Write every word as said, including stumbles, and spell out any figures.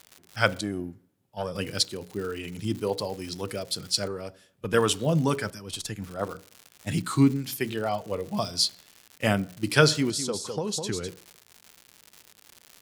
had to do all that like S Q L querying, and he built all these lookups and et cetera. But there was one lookup that was just taking forever, and he couldn't figure out what it was. And because he was, he so, was so close, close to it,